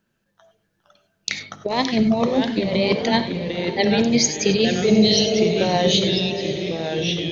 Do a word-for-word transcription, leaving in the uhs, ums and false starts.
banki nkuru ya leta na minisitiri w'intebe baje